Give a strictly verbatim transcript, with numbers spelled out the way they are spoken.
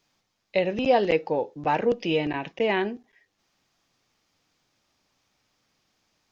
Erdialdeko barrutien artean,